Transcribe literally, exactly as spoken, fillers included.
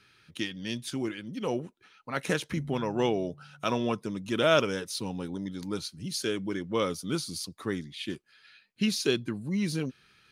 getting into it. And, you know, when I catch people on a roll, I don't want them to get out of that. So I'm like, let me just listen. He said what it was. And this is some crazy shit. He said the reason